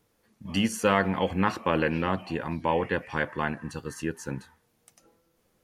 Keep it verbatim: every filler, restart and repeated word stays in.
Dies sagen auch Nachbarländer, die am Bau der Pipeline interessiert sind.